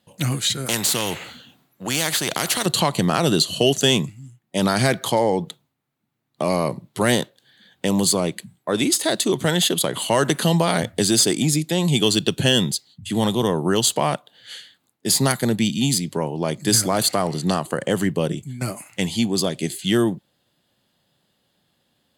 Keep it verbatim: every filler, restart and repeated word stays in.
Oh, shit. And so we actually, I tried to talk him out of this whole thing. Mm-hmm. And I had called uh, Brent and was like, are these tattoo apprenticeships like hard to come by? Is this an easy thing? He goes, it depends. If you want to go to a real spot, it's not going to be easy, bro. Like this no. lifestyle is not for everybody. No. And he was like, if you're